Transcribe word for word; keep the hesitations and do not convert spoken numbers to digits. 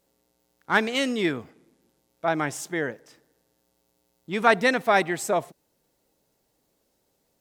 I'm in you by my Spirit. You've identified yourself.